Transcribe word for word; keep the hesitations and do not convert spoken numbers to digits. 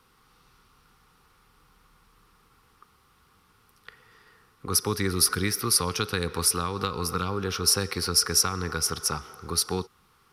Gospod Jezus Kristus, Oče te je poslal, da ozdravljaš vse, ki so skesanega srca. Gospod